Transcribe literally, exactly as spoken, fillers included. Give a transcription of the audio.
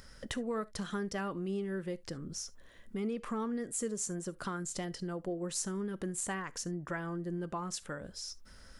to work to hunt out meaner victims. Many prominent citizens of Constantinople were sewn up in sacks and drowned in the Bosphorus.